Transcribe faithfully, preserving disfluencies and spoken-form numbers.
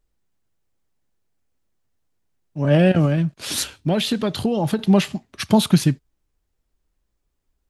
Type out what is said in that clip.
Ouais, ouais. Moi, je sais pas trop. En fait, moi, je, je pense que c'est